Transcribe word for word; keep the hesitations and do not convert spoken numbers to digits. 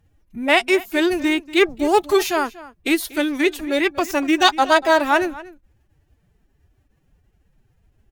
ਮੈਂ ਇਹ ਫਿਲਮ ਦੇਖ ਕੇ ਬਹੁਤ ਖੁਸ਼ ਹਾਂ। ਇਸ ਫਿਲਮ ਵਿੱਚ ਮੇਰੇ ਪਸੰਦੀਦਾ ਅਦਾਕਾਰ ਹਨ।